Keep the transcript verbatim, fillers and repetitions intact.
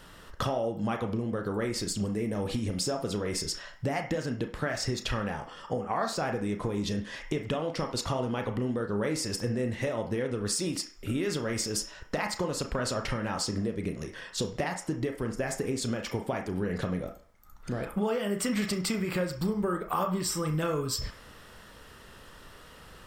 call Michael Bloomberg a racist when they know he himself is a racist. That doesn't depress his turnout. On our side of the equation, if Donald Trump is calling Michael Bloomberg a racist and then hell, there are the receipts, he is a racist, that's going to suppress our turnout significantly. So that's the difference. That's the asymmetrical fight that we're in coming up. Right. Well, yeah, and it's interesting too because Bloomberg obviously knows